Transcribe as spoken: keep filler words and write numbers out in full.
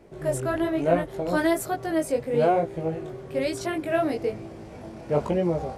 کس کار نمیکنه؟ خانه از خودتون است یا کری؟ نه کری. کری چند کرا میدین؟ یکنیم هزار.